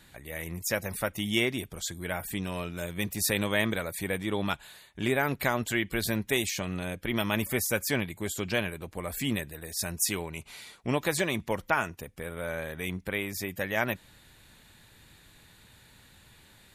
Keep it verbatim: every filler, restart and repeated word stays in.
È iniziata infatti ieri e proseguirà fino al ventisei novembre alla Fiera di Roma l'Iran Country Presentation, prima manifestazione di questo genere dopo la fine delle sanzioni. Un'occasione importante per le imprese italiane.